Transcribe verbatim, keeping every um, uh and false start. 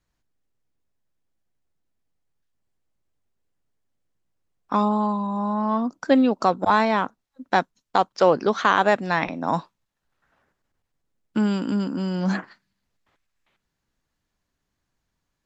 อ๋อขึ้นอยู่กับว่าอยากแบบตอบโจทย์ลูกค้าแบบไหนเนาะอืมอืมอืม